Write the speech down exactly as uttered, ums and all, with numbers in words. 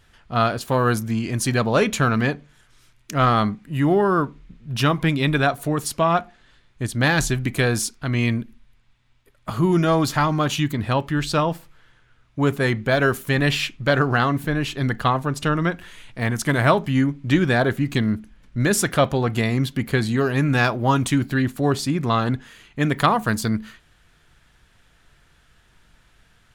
uh, as far as the N C double A tournament, um, you're jumping into that fourth spot. It's massive because, I mean, who knows how much you can help yourself with a better finish, better round finish in the conference tournament. And it's going to help you do that if you can miss a couple of games because you're in that one, two, three, four seed line in the conference. And